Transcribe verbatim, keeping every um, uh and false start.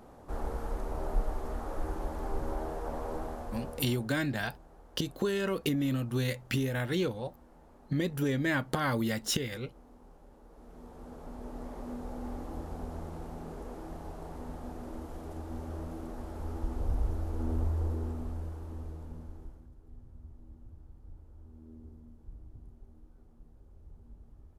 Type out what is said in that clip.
I Uganda kikwero I nino dwe piero aryo me dwe me apar wi acel